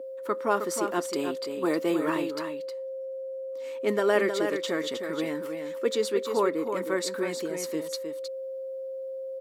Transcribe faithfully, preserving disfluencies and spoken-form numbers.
For Prophecy, For Prophecy Update, update, where they, where write. they write. In the letter, in the to, letter the to the church at Corinth, Corinth, which is recorded, which is recorded in First Corinthians fifteen.